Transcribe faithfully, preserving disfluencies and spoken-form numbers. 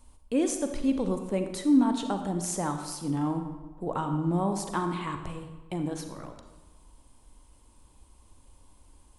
It's the people who think too much of themselves, you know, who are most unhappy in this world.